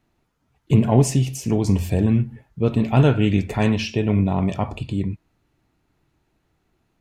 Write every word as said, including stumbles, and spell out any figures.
In aussichtslosen Fällen wird in aller Regel keine Stellungnahme abgegeben.